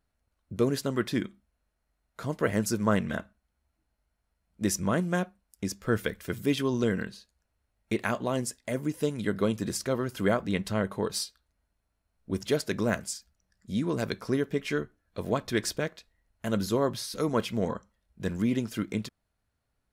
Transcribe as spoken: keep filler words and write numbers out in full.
Bonus number two, comprehensive mind map. This mind map is perfect for visual learners. It outlines everything you're going to discover throughout the entire course. With just a glance, you will have a clear picture of what to expect and absorb so much more than reading through inter-